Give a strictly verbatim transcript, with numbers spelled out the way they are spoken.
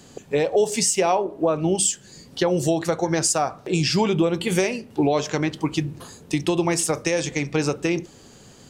é, oficial o anúncio, que é um voo que vai começar em julho do ano que vem, logicamente porque tem toda uma estratégia que a empresa tem